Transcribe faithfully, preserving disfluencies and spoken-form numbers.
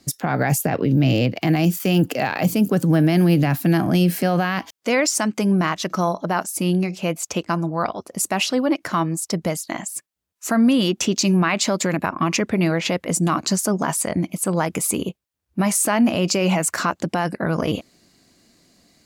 progress that we've made. And I think, uh, I think with women, we definitely feel that. There's something magical about seeing your kids take on the world, especially when it comes to business. For me, teaching my children about entrepreneurship is not just a lesson, it's a legacy. My son, A J, has caught the bug early.